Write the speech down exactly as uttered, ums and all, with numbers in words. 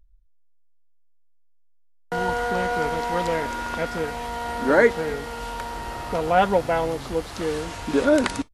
We're there. That's it. Great. The lateral balance looks good. Good.